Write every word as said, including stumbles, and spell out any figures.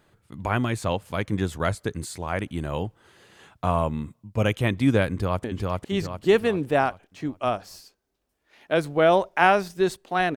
by myself. If I can just rest it and slide it, you know. Um, but I can't do that until after. Until after. He's until after, given until after, that until after, to us, as well as this planet.